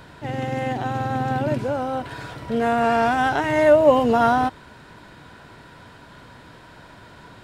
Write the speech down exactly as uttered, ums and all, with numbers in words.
na ai ô ma